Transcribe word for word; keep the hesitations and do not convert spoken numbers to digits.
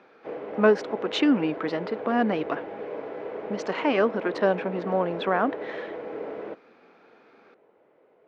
most opportunely presented by a neighbour. Mister Hale had returned from his morning's round,